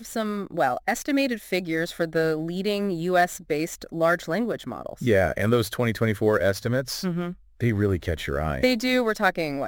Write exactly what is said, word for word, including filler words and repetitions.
some, well, estimated figures for the leading U S-based large language models. Yeah, and those twenty twenty-four estimates, mm-hmm. they really catch your eye. They do. We're talking, what,